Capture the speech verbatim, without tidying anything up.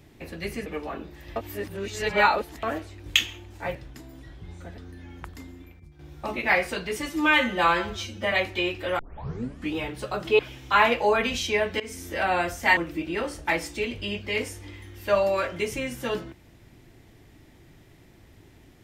Okay, so this is the one. This is the I got it. Okay guys, so this is my lunch that I take around three p m So again, I already shared this uh, salad videos. I still eat this. So this is so